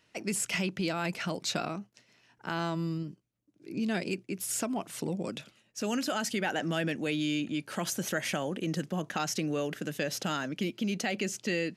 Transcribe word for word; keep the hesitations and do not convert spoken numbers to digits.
Like this K P I culture, um, you know, it, it's somewhat flawed. So I wanted to ask you about that moment where you you crossed the threshold into the podcasting world for the first time. Can you, can you take us to